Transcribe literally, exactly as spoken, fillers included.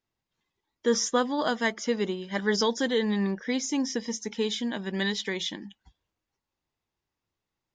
This level of activity had resulted in an increasing sophistication of administration.